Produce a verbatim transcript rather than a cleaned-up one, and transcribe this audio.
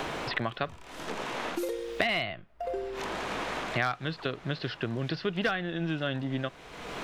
was ich gemacht habe. Bam! Ja, müsste, müsste stimmen. Und es wird wieder eine Insel sein, die wir noch